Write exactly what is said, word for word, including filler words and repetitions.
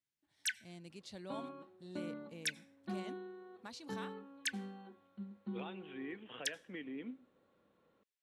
נגיד שלום ל... כן? מה שמך? רן זיו, חיית מילים.